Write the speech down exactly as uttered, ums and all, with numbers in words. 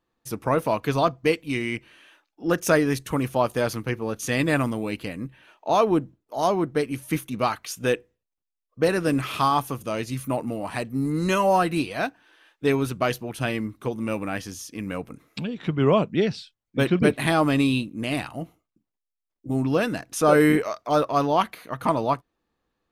the profile, because I bet you, let's say there's twenty-five thousand people at Sandown on the weekend. I would, I would bet you fifty bucks that better than half of those, if not more, had no idea there was a baseball team called the Melbourne Aces in Melbourne. You could be right. Yes. But, but how many now will learn that? So I, I like, I kind of like